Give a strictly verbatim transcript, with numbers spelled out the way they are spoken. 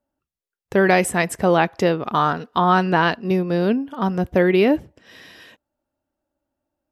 Third Eye Science Collective on, on that new moon on the thirtieth.